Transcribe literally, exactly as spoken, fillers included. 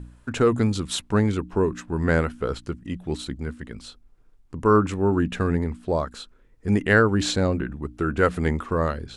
Tokens of spring's approach were manifest of equal significance. The birds were returning in flocks, and the air resounded with their deafening cries.